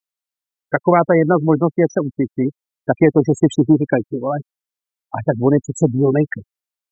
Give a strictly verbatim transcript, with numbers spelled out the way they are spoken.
taková ta jedna z možností, jak se ucvičit, tak je to, že si všichni říkají, ty vole, a tak on je přece dealmaker.